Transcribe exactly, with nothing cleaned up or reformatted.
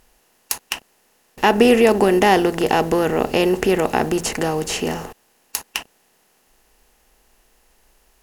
Abiriyo go ndalo gi aboro en piero abich gauchiel.